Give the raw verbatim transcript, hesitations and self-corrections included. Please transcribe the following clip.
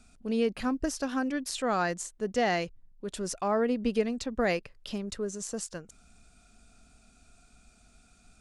When he had compassed a hundred strides, the day, which was already beginning to break, came to his assistance.